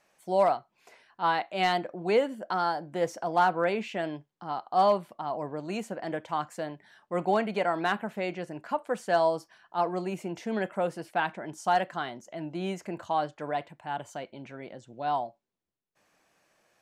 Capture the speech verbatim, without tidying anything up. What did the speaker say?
flora. Uh, and with uh, this elaboration uh, of uh, or release of endotoxin, we're going to get our macrophages and Kupffer cells uh, releasing tumor necrosis factor and cytokines, and these can cause direct hepatocyte injury as well.